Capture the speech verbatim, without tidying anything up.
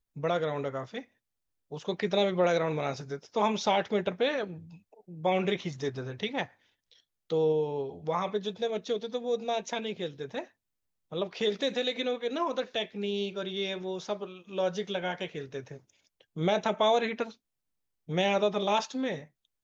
बड़ा ग्राउंड है काफी, उसको कितना भी बड़ा ग्राउंड बना सकते थे, तो हम साठ मीटर पे बाउंड्री खींच देते थे, ठीक है। तो वहां पे जितने बच्चे होते थे वो उतना अच्छा नहीं खेलते थे, मतलब खेलते थे लेकिन वो ना होता टेक्निक और ये वो सब लॉजिक लगा के खेलते थे। मैं था पावर हिटर, मैं आता था लास्ट में,